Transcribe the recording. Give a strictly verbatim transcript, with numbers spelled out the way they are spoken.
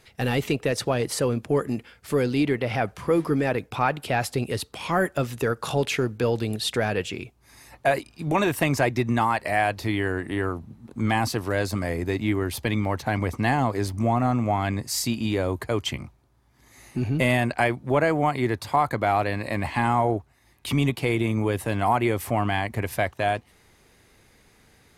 And I think that's why it's so important for a leader to have programmatic podcasting as part of their culture building strategy. Uh, one of the things I did not add to your, your massive resume that you were spending more time with now is one-on-one C E O coaching. Mm-hmm. And I, what I want you to talk about and, and how communicating with an audio format could affect that.